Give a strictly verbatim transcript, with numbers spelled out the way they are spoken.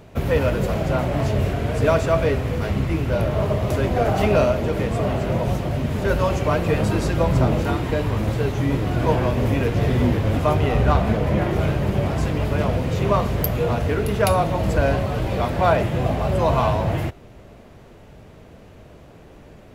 配合的厂商一起，只要消费满一定的这个金额，就可以送一支风机。这个都完全是施工厂商跟我们社区共同努力的结果。一方面也让我们市民朋友，我们希望啊铁路地下化工程赶快啊做好。